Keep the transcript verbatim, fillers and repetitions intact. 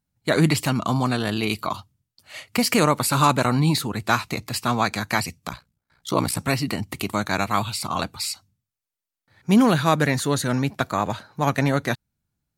Ja yhdistelmä on monelle liikaa. Keski-Euroopassa Haber on niin suuri tähti, että sitä on vaikea käsittää. Suomessa presidenttikin voi käydä rauhassa Alepassa. Minulle Haberin suosion mittakaava valkeni oikeasti